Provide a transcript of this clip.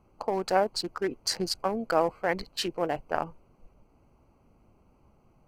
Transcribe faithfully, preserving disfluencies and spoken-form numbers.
called her to greet his own girlfriend Chiboleta.